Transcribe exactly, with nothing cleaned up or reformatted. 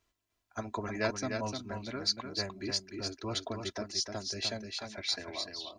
Amb comunitats amb molts membres, com ja hem vist, les dues quantitats tendeixen a fer-se iguals.